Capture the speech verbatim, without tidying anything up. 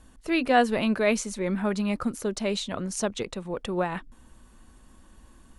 Three girls were in Grace's room holding a consultation on the subject of what to wear.